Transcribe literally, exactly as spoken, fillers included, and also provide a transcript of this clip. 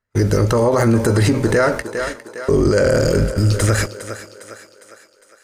انت انت واضح ان التدريب بتاعك انت